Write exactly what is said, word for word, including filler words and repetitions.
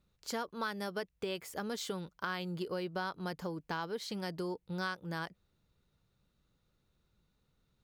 ꯆꯞ ꯃꯥꯟꯅꯕ ꯇꯦꯛꯁ ꯑꯃꯁꯨꯡ ꯑꯥꯏꯟꯒꯤ ꯑꯣꯏꯕ ꯃꯊꯧ ꯇꯥꯕꯁꯤꯡ ꯑꯗꯨ ꯉꯥꯛꯅ